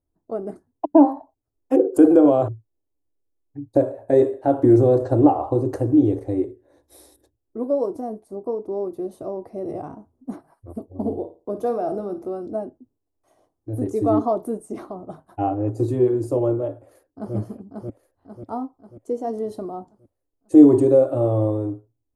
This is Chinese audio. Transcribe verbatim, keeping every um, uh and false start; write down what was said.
我的真的吗？对，哎，他比如说啃老或者啃你也可以。如果我赚足够多，我觉得是 OK 的呀。哦，我我赚不了那么多，那那自己管得出去好自己好了。啊，那出去送外卖。嗯，啊，接下去是什么？所以我觉得，嗯、